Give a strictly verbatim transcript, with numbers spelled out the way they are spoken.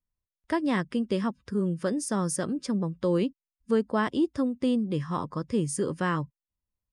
Các nhà kinh tế học thường vẫn dò dẫm trong bóng tối, với quá ít thông tin để họ có thể dựa vào.